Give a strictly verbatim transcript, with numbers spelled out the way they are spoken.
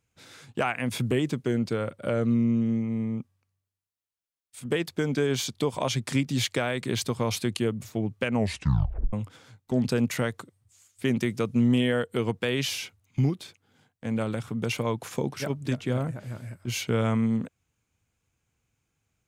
Ja, en verbeterpunten. Um, verbeterpunten is toch, als ik kritisch kijk, is toch wel een stukje bijvoorbeeld panels. Content track vind ik dat meer Europees moet. En daar leggen we best wel ook focus ja, op dit ja, jaar. Ja, ja, ja, ja. Dus um,